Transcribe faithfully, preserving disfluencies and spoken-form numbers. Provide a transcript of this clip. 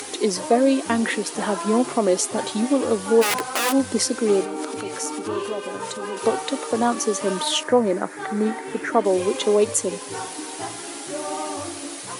is very anxious to have your promise that you will avoid all disagreeable topics with your brother until the doctor pronounces him strong enough to meet the trouble which awaits him.